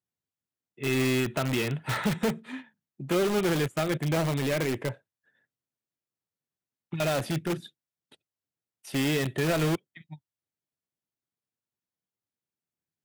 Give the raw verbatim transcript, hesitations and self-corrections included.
Y también, todo el mundo se le está metiendo a la familia rica. Parásitos. Sí, entonces a lo último,